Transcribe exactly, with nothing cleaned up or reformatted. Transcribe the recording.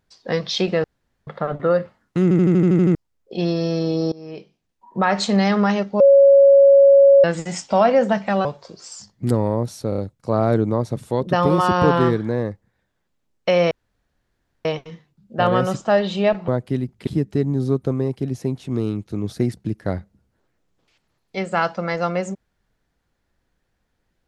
antigas do computador e bate, né, uma recordação das histórias daquelas fotos. Nossa, claro, nossa, a foto Dá tem esse uma, poder, né? dá uma Parece nostalgia com boa. aquele que eternizou também aquele sentimento, não sei explicar. Exato, mas ao mesmo